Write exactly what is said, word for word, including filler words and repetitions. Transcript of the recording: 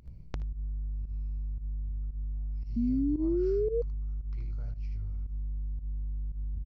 Егоша Пикачу.